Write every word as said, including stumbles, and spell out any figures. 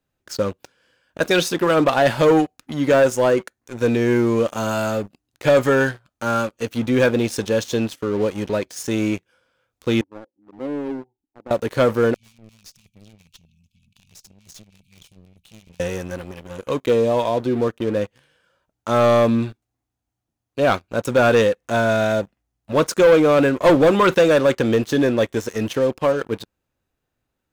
So I think I'll stick around, but I hope you guys like the new uh, cover. Uh, if you do have any suggestions for what you'd like to see, please let me know about the cover. And then I'm going to be like, okay, I'll, I'll do more Q and A. Um, yeah, that's about it. Uh, what's going on in... Oh, one more thing I'd like to mention in like this intro part, which